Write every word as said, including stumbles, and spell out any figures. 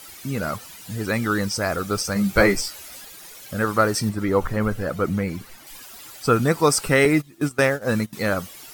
you know, his angry and sad are the same face. And everybody seems to be okay with that but me. So Nicolas Cage is there, and uh,